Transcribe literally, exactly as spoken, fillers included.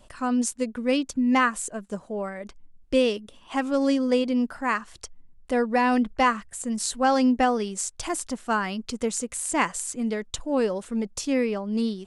comes the great mass of the horde, big, heavily laden craft, their round backs and swelling bellies testifying to their success in their toil for material needs.